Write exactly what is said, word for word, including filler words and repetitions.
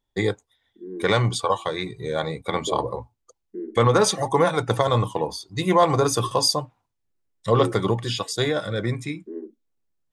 ديت. مم. كلام بصراحه ايه يعني، كلام صعب صعب. قوي. مم. فالمدارس الحكوميه احنا اتفقنا ان خلاص، تيجي بقى المدارس الخاصه. اقول لك مم. تجربتي الشخصيه، انا بنتي مم.